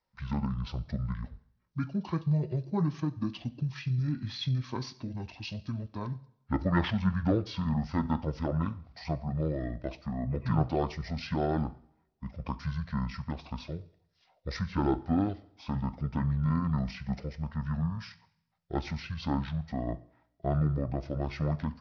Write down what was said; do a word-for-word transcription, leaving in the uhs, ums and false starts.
L'épisode a eu des symptômes délirants. Mais concrètement, en quoi le fait d'être confiné est si néfaste pour notre santé mentale? La première chose évidente, c'est le fait d'être enfermé, tout simplement euh, parce que manquer d'interaction sociale et de contact physique est super stressant. Ensuite, il y a la peur, celle d'être contaminé, mais aussi de transmettre le virus. À ceci s'ajoute euh, un nombre d'informations incalculable